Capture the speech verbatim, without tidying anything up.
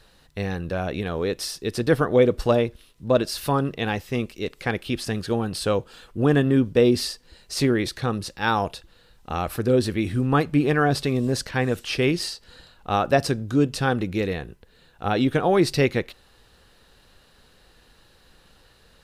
And, uh, you know, it's it's a different way to play, but it's fun, and I think it kind of keeps things going. So when a new base series comes out, uh, for those of you who might be interested in this kind of chase, uh, that's a good time to get in. Uh, you can always take a